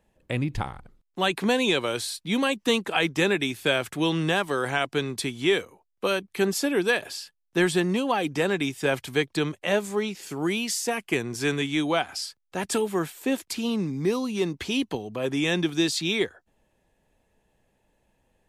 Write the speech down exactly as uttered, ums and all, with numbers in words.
anytime. Like many of us, you might think identity theft will never happen to you. But consider this. There's a new identity theft victim every three seconds in the U S That's over fifteen million people by the end of this year.